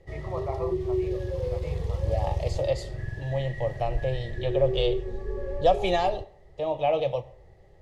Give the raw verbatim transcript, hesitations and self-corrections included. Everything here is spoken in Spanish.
Es como trabajar con tus amigos, con tus amigos. Ya, eso es muy importante y yo creo que yo al final tengo claro que por